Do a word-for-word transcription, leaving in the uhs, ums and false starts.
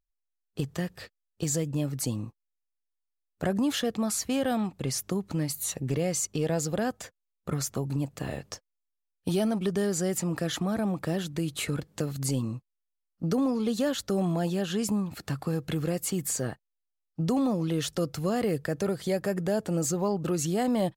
И так изо дня в день. Прогнившая атмосфера, преступность, грязь и разврат просто угнетают. Я наблюдаю за этим кошмаром каждый чертов день. Думал ли я, что моя жизнь в такое превратится? Думал ли, что твари, которых я когда-то называл друзьями,